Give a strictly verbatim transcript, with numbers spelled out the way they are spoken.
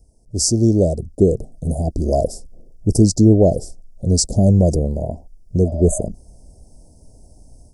Vasily led a good and happy life, with his dear wife, and his kind mother-in-law lived with him.